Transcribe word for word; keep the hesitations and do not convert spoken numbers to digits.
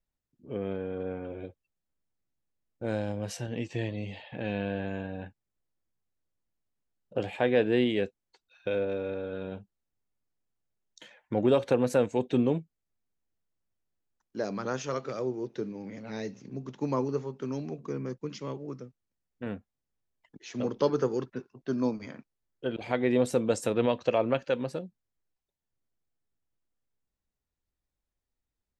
آه آه مثلا ايه تاني؟ آه الحاجة ديت آه موجودة أكتر مثلا في أوضة النوم؟ لا ملهاش علاقة قوي بأوضة النوم، يعني عادي ممكن تكون موجودة في أوضة النوم، ممكن ما يكونش موجودة. مم. مش طب مرتبطة بأوضة أوضة النوم يعني. الحاجة دي مثلا بستخدمها أكتر على المكتب مثلا؟